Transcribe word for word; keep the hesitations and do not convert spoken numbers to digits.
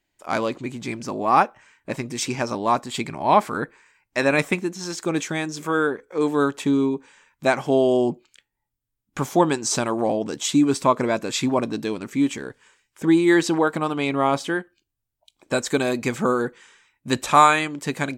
I like Mickie James a lot. I think that she has a lot that she can offer. And then I think that this is going to transfer over to that whole performance center role that she was talking about that she wanted to do in the future. Three years of working on the main roster, that's going to give her the time to kind of